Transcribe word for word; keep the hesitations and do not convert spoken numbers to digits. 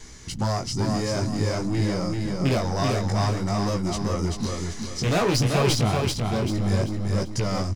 Response that yeah, yeah, we uh, we got a lot in common. I love this brother. So that was the first time that we met. But uh,